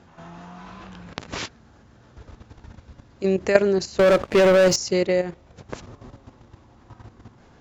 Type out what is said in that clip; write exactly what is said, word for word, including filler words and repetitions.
интерны сорок первая серия